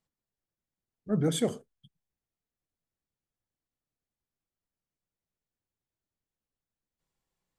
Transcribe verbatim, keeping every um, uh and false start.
Ouais, bien sûr.